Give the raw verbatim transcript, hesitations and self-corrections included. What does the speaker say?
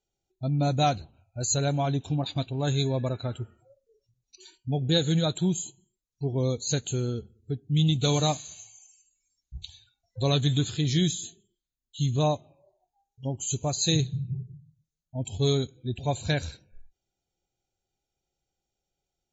Amma ba'd. Assalamu alaikum wa rahmatullahi wa barakatuh. Donc bienvenue à tous pour euh, cette euh, mini daura dans la ville de Fréjus qui va donc se passer entre les trois frères